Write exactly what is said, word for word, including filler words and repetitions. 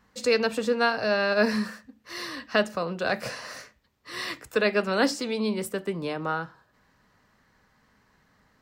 Jeszcze jedna przyczyna, e, headphone jack, którego dwanaście mini niestety nie ma.